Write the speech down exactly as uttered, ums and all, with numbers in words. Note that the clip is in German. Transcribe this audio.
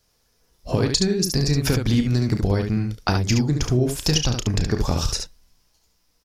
Heute ist in den verbliebenen Gebäuden ein Jugendhof der Stadt untergebracht.